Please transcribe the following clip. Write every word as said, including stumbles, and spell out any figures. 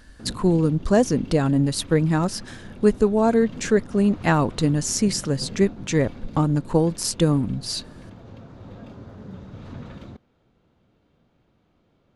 It's cool and pleasant down in the spring house, with the water trickling out in a ceaseless drip-drip on the cold stones.